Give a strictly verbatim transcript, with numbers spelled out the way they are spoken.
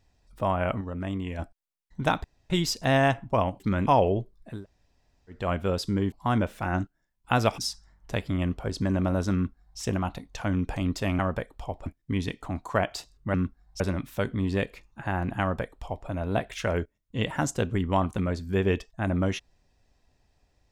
via Romania. That peace air, well, whole, very diverse move. I'm a fan. As a taking in post-minimalism, cinematic tone painting, Arabic pop, music concrete, resonant folk music, and Arabic pop and electro, it has to be one of the most vivid and emotional